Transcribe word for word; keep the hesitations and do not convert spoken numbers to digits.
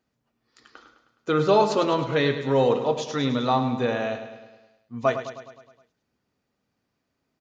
There is also an unpaved road upstream along the Vytch.